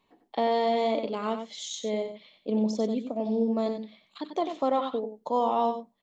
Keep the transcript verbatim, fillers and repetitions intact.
آه العفش، آه، المصاريف عموما، حتى الفرح والقاعة.